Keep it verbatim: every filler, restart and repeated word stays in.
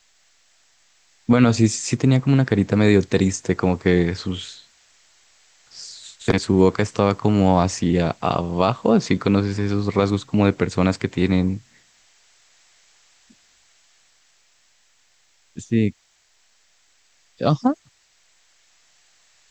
Bueno, sí, sí tenía como una carita medio triste, como que sus, su su boca estaba como hacia abajo, así conoces esos rasgos como de personas que tienen, sí, ajá,